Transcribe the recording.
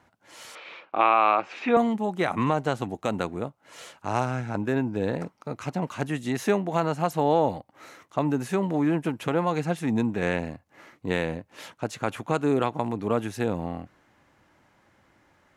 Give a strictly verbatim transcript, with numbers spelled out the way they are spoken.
아 수영복이 안 맞아서 못 간다고요? 아 안 되는데. 가자면 가주지. 수영복 하나 사서 가면 되는데 수영복 요즘 좀 저렴하게 살 수 있는데. 예. 같이 가 조카들하고 한번 놀아주세요.